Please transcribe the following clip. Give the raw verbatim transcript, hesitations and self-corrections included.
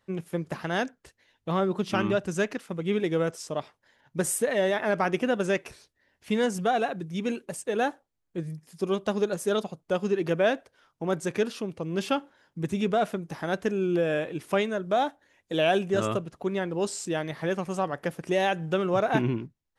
في امتحانات، لو انا ما بيكونش عندي امم. وقت اذاكر فبجيب الاجابات الصراحه. بس آه، يعني انا بعد كده بذاكر. في ناس بقى لا بتجيب الاسئله، تروح تاخد الاسئله تحط تاخد الاجابات وما تذاكرش ومطنشه. بتيجي بقى في امتحانات ال- الفاينل بقى، العيال دي يا اسطى اه. بتكون يعني بص يعني حالتها تصعب على الكافه، تلاقيها قاعد قدام الورقه